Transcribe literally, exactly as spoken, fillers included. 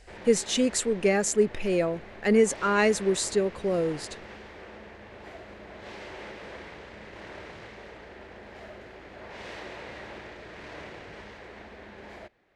His cheeks were ghastly pale, and his eyes were still closed.